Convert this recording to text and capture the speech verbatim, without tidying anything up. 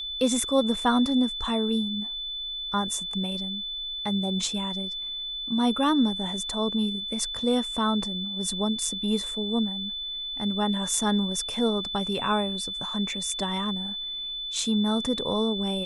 "It is called the Fountain of Pirene," answered the maiden, and then she added, "My grandmother has told me that this clear fountain was once a beautiful woman, and when her son was killed by the arrows of the huntress Diana, she melted all away